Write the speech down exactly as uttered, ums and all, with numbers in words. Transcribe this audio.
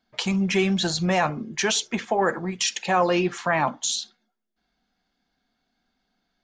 King James's men just before it reached Calais, France.